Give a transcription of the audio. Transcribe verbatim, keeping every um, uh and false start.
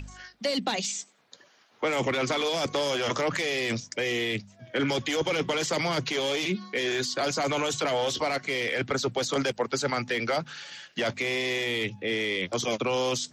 del país. Bueno, cordial saludo a todos. Yo creo que eh, el motivo por el cual estamos aquí hoy es alzando nuestra voz para que el presupuesto del deporte se mantenga, ya que eh, nosotros